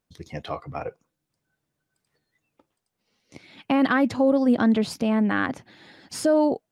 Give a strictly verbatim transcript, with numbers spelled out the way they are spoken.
we can't talk about it. And I totally understand that. So